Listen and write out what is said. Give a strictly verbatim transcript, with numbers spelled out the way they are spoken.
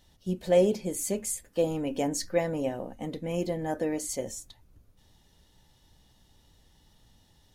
He played his sixth game against Grêmio and made another assist.